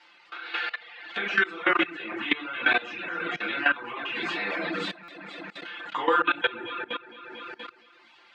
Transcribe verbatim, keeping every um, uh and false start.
Pictures are printing, real and imaginary, and never will keep hands. Gordon